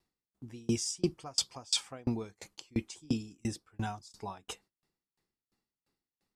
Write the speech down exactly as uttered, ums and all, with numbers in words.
The C plus plus framework Qt is pronounced like